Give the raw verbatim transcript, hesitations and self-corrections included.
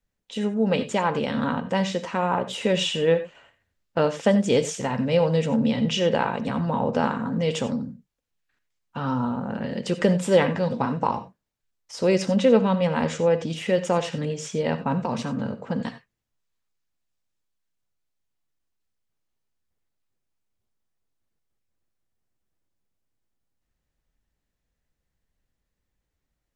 就是物美价廉啊，但是它确实，呃，分解起来没有那种棉质的啊羊毛的啊那种啊，就更自然、更环保。所以从这个方面来说，的确造成了一些环保上的困难。